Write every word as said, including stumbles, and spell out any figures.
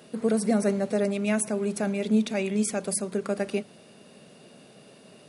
typu rozwiązań na terenie miasta. Ulica Miernicza i Lisa to są tylko takie